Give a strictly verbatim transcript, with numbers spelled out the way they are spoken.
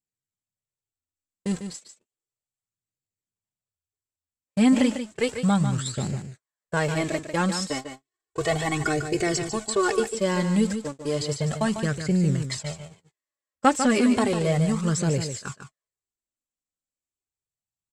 yksi. Henrik Magnusson, tai Henrik Jansen, kuten hänen kai pitäisi kutsua itseään nyt, kun tiesi sen oikeaksi nimekseen, katsoi ympärilleen juhlasalissa.